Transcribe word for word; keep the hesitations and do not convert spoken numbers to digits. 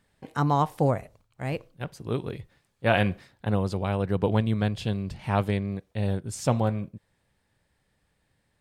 I'm all for it, right? Absolutely. Yeah, and I know it was a while ago, but when you mentioned having uh, someone